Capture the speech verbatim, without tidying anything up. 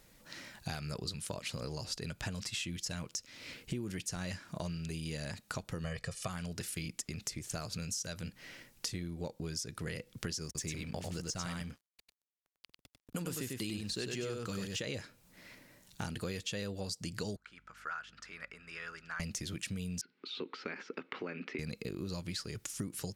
Um, that was unfortunately lost in a penalty shootout. He would retire on the uh, Copa America final defeat in two thousand seven to what was a great Brazil team of the time. Number fifteen, Sergio Goycochea. And Goycochea was the goalkeeper for Argentina in the early nineties, which means success aplenty, and it was obviously a fruitful